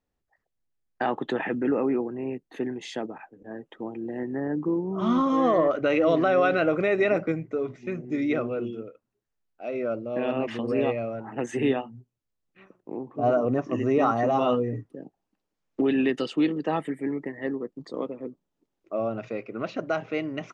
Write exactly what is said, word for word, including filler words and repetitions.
أنا كنت بحب له قوي أغنية فيلم الشبح بتاعت ولا أنا اه ده والله، جوايا. وانا الاغنيه دي انا كنت اوبسيسد بيها برضو. ايوه الله، وانا آه فظيع، جوايا ولا. فظيع. مم. لا لا، اغنيه الاتنين فظيعه يا في بعض لهوي. وبتاع. والتصوير بتاعها في الفيلم كان حلو، كانت متصورة حلو. اه انا فاكر المشهد ده، عارفين الناس